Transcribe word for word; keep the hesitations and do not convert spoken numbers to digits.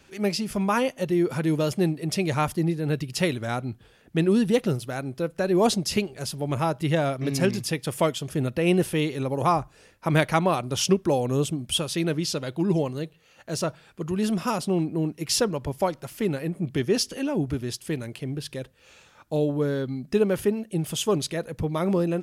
Man kan sige, for mig er det jo, har det jo været sådan en, en ting, jeg har haft inde i den her digitale verden. Men ude i virkelighedens verden, der, der er det jo også en ting, altså, hvor man har de her metaldetektorfolk, som finder danefæ, eller hvor du har ham her kammeraten, der snubler over noget, som så senere viser sig at være guldhornet, ikke? Altså, hvor du ligesom har sådan nogle, nogle eksempler på folk, der finder enten bevidst eller ubevidst finder en kæmpe skat. Og øh, det der med at finde en forsvunden skat, er på mange måder en eller